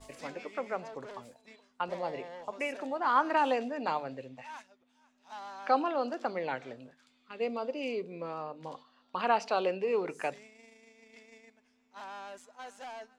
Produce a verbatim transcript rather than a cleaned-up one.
ஃபண்டுக்கு programs கொடுப்பாங்க அந்த மாதிரி. அப்படி இருக்கும்போது ஆந்திராலேருந்து நான் வந்திருந்தேன், கமல் வந்து தமிழ்நாட்டிலேருந்து. அதே மாதிரி ம மகாராஷ்டிராலேருந்து ஒரு கத்